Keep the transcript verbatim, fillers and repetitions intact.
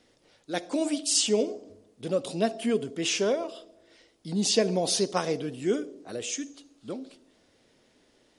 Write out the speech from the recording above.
La conviction de notre nature de pécheur, initialement séparée de Dieu, à la chute donc,